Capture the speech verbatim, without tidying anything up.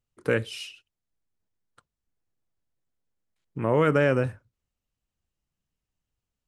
تاش. ما هو ده يا ده.